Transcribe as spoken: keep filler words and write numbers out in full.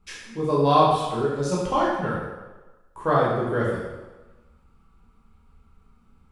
with a lobster as a partner," cried the Gryphon.